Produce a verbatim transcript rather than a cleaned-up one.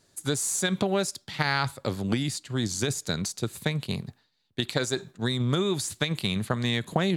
It's the simplest path of least resistance to thinking because it removes thinking from the equation.